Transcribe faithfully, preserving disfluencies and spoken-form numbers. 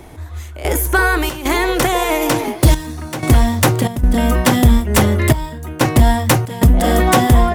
Es pa' mi gente.